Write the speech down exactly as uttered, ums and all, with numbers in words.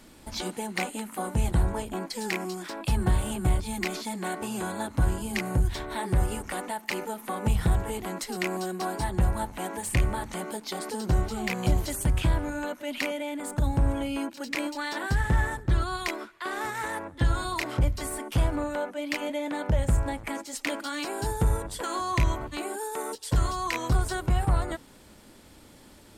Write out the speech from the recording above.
You've been waiting for it, I'm waiting too. In my imagination, I be all up on you. I know you got that fever for me, one hundred two. And boy, I know I feel the same, my temperature's through the roof. If it's a camera up in here, then it's only you with me when I do, I do. If it's a camera up in here, then I best not catch just flick on YouTube, YouTube. Cause if you're on your